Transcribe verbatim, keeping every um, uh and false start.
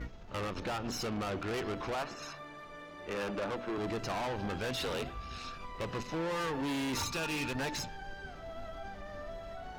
Um, I've gotten some uh, great requests, and uh, hopefully we'll get to all of them eventually. But before we study the next